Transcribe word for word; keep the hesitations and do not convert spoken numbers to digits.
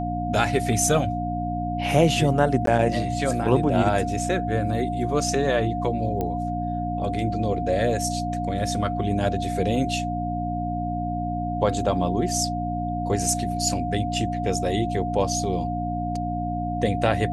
Da refeição? Regionalidade. Regionalidade, você vê, né? E você aí, como alguém do Nordeste, conhece uma culinária diferente, pode dar uma luz? Coisas que são bem típicas daí, que eu posso tentar replicar.